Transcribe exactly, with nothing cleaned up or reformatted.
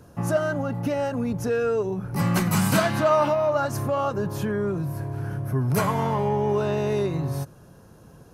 Son, what can we do? Search our whole lives for the truth, for always.